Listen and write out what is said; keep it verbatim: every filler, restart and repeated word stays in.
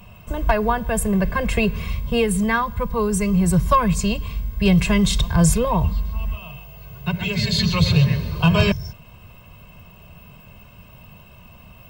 By one person in the country, he is now proposing his authority be entrenched as law.